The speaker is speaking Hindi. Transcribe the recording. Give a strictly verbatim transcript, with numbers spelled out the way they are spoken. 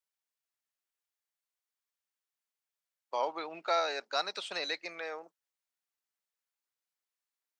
भाव भी उनका गाने तो सुने लेकिन उन